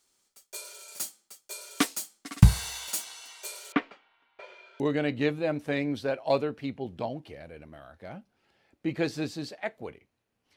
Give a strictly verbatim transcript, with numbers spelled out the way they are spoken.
We're going to give them things that other people don't get in America because this is equity.